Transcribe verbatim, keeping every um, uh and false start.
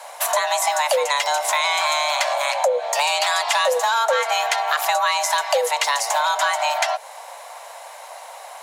Tell me say we're not a friend. Me not trust nobody. I feel why it's up if you trust nobody.